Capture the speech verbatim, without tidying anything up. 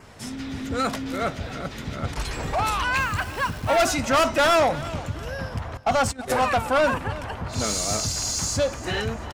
Oh, she dropped down! I thought she was about the front! No, no, I... Shit, dude.